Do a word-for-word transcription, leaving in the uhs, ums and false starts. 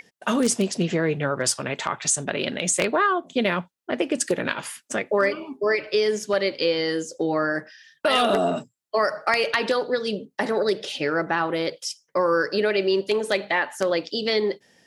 always makes me very nervous when I talk to somebody and they say, well, you know, I think it's good enough. It's like, or it, or it is what it is, or, I don't, or I, I don't really, I don't really care about it, or, you know what I mean? Things like that. So like, even